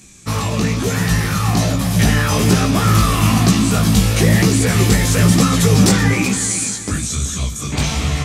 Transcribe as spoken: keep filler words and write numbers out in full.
Kings and princes want to race.